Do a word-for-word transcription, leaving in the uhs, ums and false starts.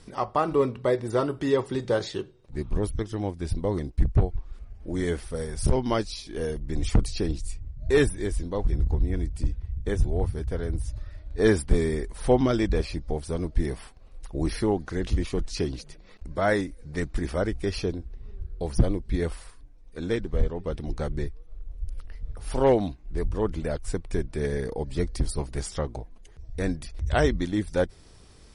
abandoned by the ZANU P F leadership. The broad spectrum of the Zimbabwean people, we have uh, so much uh, been shortchanged as a Zimbabwean community, as war veterans, as the former leadership of ZANU P F. We feel greatly shortchanged by the prevarication of ZANU P F, led by Robert Mugabe, from the broadly accepted uh, objectives of the struggle. And I believe that